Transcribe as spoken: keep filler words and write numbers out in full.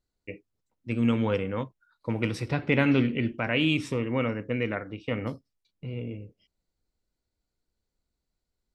de, de que uno muere, ¿no? Como que los está esperando el, el paraíso, el, bueno, depende de la religión, ¿no? Eh,